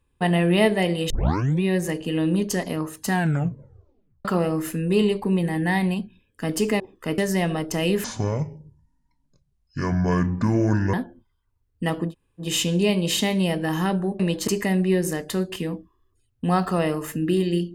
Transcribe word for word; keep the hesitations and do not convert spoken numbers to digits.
Mwanariadha aliyeshinda mbio za kilomita elfu tano mwaka wa elfu mbili kumi na nane katika michezo ya mataifa ya madola na kujishindia nishani ya dhahabu katika mbio za Tokyo mwaka wa elfu mbili